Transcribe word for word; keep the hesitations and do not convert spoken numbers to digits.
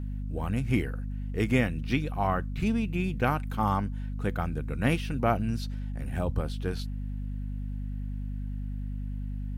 want to hear. Again, G R T V D dot com. Click on the donation buttons and help us just